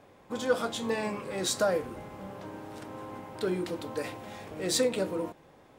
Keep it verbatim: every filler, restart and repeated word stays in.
ろくじゅうはちねんスタイルということでせんきゅうひゃくろく